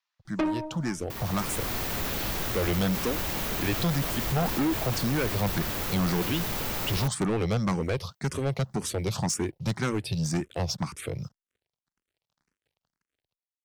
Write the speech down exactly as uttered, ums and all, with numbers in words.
publiés tous les ans par l'ARCEP. Dans le même temps, les taux d'équipement, eux, continuent à grimper. Et aujourd'hui, toujours selon le même baromètre, quatre-vingt-quatre pour cent des Français déclarent utiliser un smartphone.